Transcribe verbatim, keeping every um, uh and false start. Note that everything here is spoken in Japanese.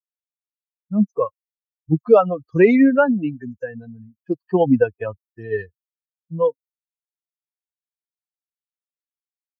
なんか、僕あの、トレイルランニングみたいなのにちょっと興味だけあって、その、